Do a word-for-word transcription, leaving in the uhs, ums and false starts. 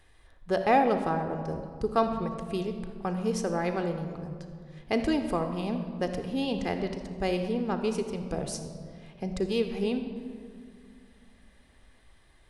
The Earl of Arundel to compliment Philip on his arrival in England, and to inform him that he intended to pay him a visit in person, and to give him